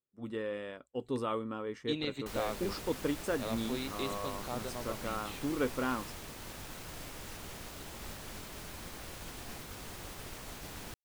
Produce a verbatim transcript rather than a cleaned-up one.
bude o to zaujímavejšie, pretože už o tridsať dní uh, čaká Tour de France.